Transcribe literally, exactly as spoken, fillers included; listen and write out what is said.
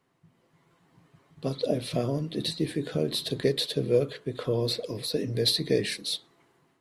But I found it difficult to get to work because of the investigations.